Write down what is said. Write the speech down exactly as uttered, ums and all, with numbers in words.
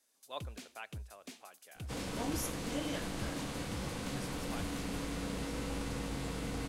Welcome to the Pack Mentality Podcast.